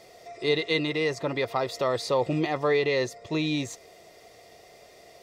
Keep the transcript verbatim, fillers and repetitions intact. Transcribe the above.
It, and it is going to be a five star. So whomever it is, please